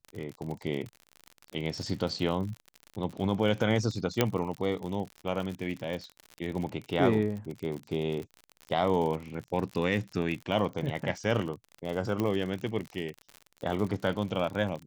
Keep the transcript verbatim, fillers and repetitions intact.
eh, como que en esa situación, uno, uno puede estar en esa situación, pero uno puede, uno claramente evita eso. Y es como que, ¿qué hago? Sí, ¿Qué, qué, qué, qué hago? ¿Reporto esto? Y claro, tenía que hacerlo. Tenía que hacerlo, obviamente, porque es algo que está contra las reglas.